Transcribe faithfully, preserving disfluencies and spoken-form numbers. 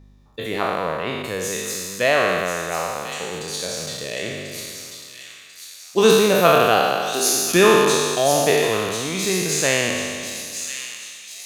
if you haven't already, because it's very, very relevant to what we're discussing today. Well, there's been a further development that's built on Bitcoin using the same